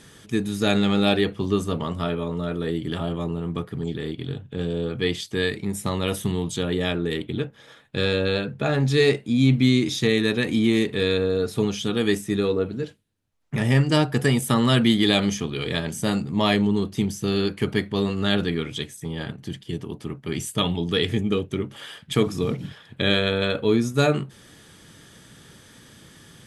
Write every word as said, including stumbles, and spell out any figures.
düzenlemeler yapıldığı zaman hayvanlarla ilgili, hayvanların bakımı ile ilgili e, ve işte insanlara sunulacağı yerle ilgili. E, bence iyi bir şeylere, iyi e, sonuçlara vesile olabilir. Ya hem de hakikaten insanlar bilgilenmiş oluyor. Yani sen maymunu, timsahı, köpek balığını nerede göreceksin yani? Türkiye'de oturup böyle İstanbul'da evinde oturup çok zor. E, o yüzden